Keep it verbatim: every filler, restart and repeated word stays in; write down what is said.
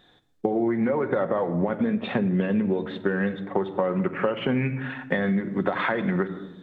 Well, what we know is that about one in ten men will experience postpartum depression, and with the heightened risk